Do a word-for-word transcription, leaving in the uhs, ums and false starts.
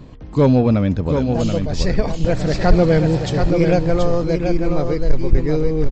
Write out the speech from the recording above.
¿Cómo buenamente podemos? ¿Cómo buenamente podemos? Refrescándome mucho. Mira que lo de aquí no me afecta porque yo